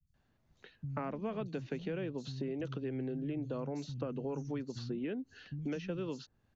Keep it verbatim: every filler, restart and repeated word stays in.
Ɛerḍeɣ ad d-afeɣ kra iḍebsiyen iqdimen n Linda Ronstadt ɣur bu iḍebsiyen, maca d iḍebsiyen